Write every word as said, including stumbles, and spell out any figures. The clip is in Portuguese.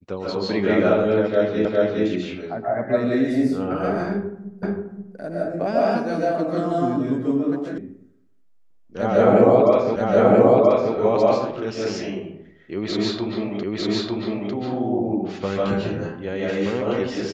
Então, eu sou obrigado a criar a playlist. A playlist. Aham. Ah, na barra, né? No canal, no YouTube, eu nunca tive. Ah, eu gosto, ah, eu gosto, eu gosto porque assim, eu escuto muito, eu escuto muito funk, né? E aí, funk,